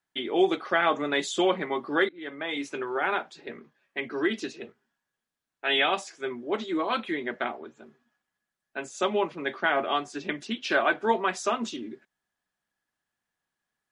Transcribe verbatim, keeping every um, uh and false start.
All the crowd, when they saw him, were greatly amazed and ran up to him and greeted him. And he asked them, "What are you arguing about with them?" And someone from the crowd answered him, "Teacher, I brought my son to you,